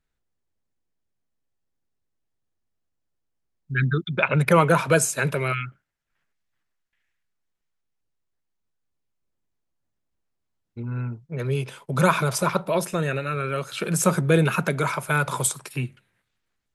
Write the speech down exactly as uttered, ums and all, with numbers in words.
ده انت- احنا بنتكلم عن جراحه بس، يعني انت ما. مم. جميل. وجراحه نفسها حتى اصلا، يعني انا أنا لسه واخد بالي ان حتى الجراحه فيها تخصصات كتير.